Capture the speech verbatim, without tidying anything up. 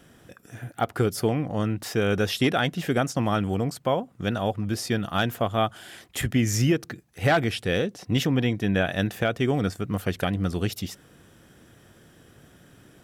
Abkürzung und äh, das steht eigentlich für ganz normalen Wohnungsbau, wenn auch ein bisschen einfacher typisiert hergestellt, nicht unbedingt in der Endfertigung, das wird man vielleicht gar nicht mehr so richtig